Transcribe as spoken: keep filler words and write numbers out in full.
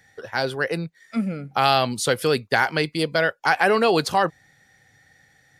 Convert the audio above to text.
has written. Mm-hmm. Um, so I feel like that might be a better, I, I don't know. It's hard.